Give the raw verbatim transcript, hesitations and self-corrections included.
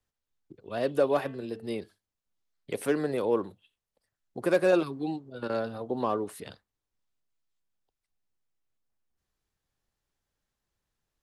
وهيبدأ بواحد من الاتنين، يا فيرمين يا اولمو. وكده كده الهجوم آه، الهجوم معروف يعني.